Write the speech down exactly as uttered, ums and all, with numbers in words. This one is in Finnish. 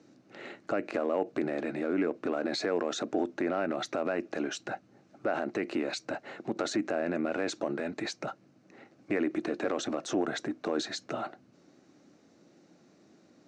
Kaikkialla oppineiden ja ylioppilaiden seuroissa puhuttiin ainoastaan väittelystä, vähän tekijästä, mutta sitä enemmän respondentista. Mielipiteet erosivat suuresti toisistaan.